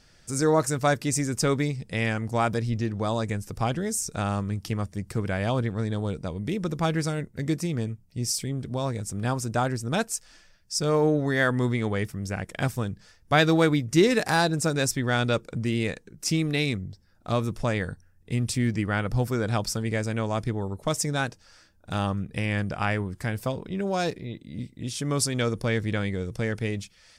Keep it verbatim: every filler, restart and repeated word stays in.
So Zero walks in five K, sees a Toby, and I'm glad that he did well against the Padres. Um, he came off the COVID I L. I didn't really know what that would be, but the Padres aren't a good team, and he streamed well against them. Now it's the Dodgers and the Mets, so we are moving away from Zach Eflin. By the way, we did add inside the S P Roundup the team name of the player into the roundup. Hopefully that helps some of you guys. I know a lot of people were requesting that, um, and I kind of felt, you know what, you, you should mostly know the player. If you don't, you go to the player page.